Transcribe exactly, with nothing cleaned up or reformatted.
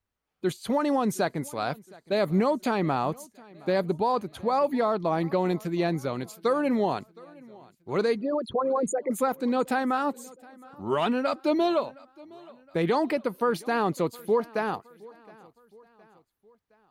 There's twenty-one seconds left. They have no timeouts. They have the ball at the twelve-yard line going into the end zone. It's third and one. What do they do with twenty-one seconds left and no timeouts? Run it up the middle. They don't get the first down, so it's fourth down.